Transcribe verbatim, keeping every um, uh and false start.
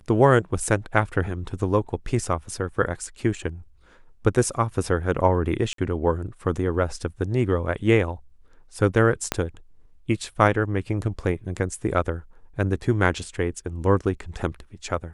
The warrant was sent after him to the local peace officer for execution, but this officer had already issued a warrant for the arrest of the Negro at Yale, so there it stood, each fighter making complaint against the other, and the two magistrates in lordly contempt of each other.